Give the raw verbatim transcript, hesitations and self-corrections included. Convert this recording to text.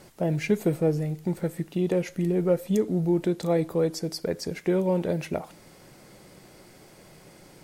Beim Schiffe-Versenken verfügt jeder Spieler über vier U-Boote, drei Kreuzer, zwei Zerstörer und ein Schlachtrupp.